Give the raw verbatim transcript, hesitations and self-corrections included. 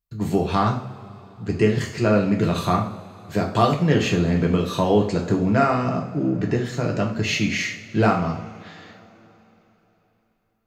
גבוהה, בדרך כלל על מדרכה, והפרטנר שלהם במרכאות לתאונה הוא בדרך כלל אדם קשיש. למה?